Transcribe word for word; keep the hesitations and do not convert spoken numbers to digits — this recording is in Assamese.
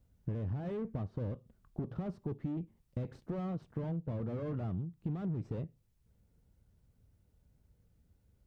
ৰেহাইৰ পাছত কোঠাছ কফি এক্সট্ৰা ষ্ট্ৰং পাউডাৰৰ দাম কিমান হৈছে